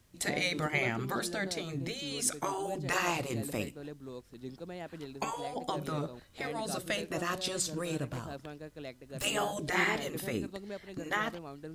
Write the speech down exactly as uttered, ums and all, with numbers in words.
to Abraham. Verse thirteen, these all died in faith. All of the heroes of faith that I just read about, they all died in faith. Not